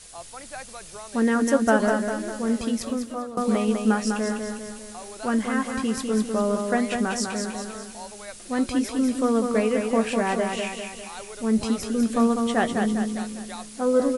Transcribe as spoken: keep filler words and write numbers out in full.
One ounce of butter, one teaspoonful of made mustard, one half teaspoonful of French mustard, one teaspoonful of grated horseradish, one teaspoonful of chutney, a little